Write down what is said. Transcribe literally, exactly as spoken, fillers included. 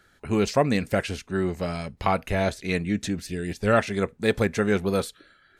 who is from the Infectious Groove uh, podcast and YouTube series. They're actually going to, they play trivias with us